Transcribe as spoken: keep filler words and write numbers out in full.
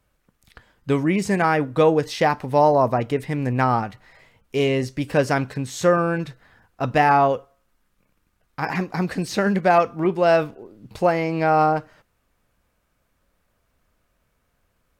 The reason I go with Shapovalov, I give him the nod, is because I'm concerned about I'm I'm concerned about Rublev playing uh,